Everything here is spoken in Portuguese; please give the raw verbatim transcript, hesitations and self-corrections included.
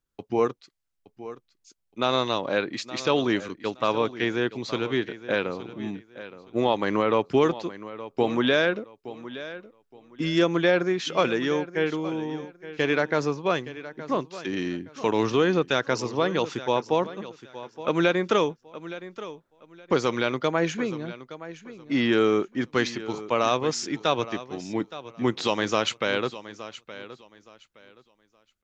O Porto, o Porto. Não, não, não. Era, isto, isto é o livro. Ele estava, que a ideia começou a vir. Era um, um homem no aeroporto com a mulher e a mulher diz: olha, eu quero, quero ir à casa de banho. E pronto. E foram os dois até à casa de banho. Ele ficou à porta. A mulher entrou. Depois a mulher nunca mais vinha. E, uh, e depois tipo reparava-se e estava tipo muito, muitos homens à espera.